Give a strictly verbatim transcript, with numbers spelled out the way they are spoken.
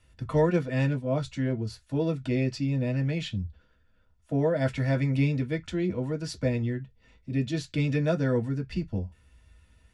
The court of Anne of Austria was full of gaiety and animation, for after having gained a victory over the Spaniard, it had just gained another over the people.